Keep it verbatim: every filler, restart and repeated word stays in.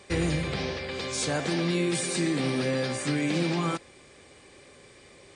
Seven news to everyone.